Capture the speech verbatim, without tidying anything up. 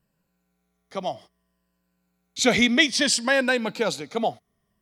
Come on. So he meets this man named Melchizedek. Come on.